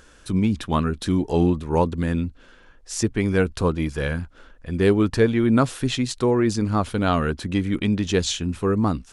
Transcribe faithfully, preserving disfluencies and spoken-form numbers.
to meet one or two old rodmen sipping their toddy there, and they will tell you enough fishy stories in half an hour to give you indigestion for a month.